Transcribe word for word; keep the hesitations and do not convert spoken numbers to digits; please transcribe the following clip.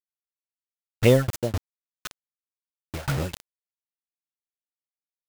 Here, then. Yeah, right.